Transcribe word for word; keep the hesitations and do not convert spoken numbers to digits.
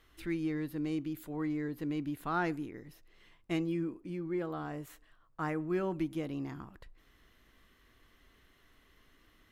three years, it may be four years, it may be five years. And you, you realize, I will be getting out.